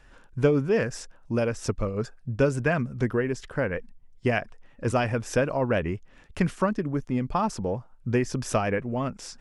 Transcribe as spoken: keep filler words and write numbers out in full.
Though this, let us suppose, does them the greatest credit, yet, as I have said already, confronted with the impossible, they subside at once,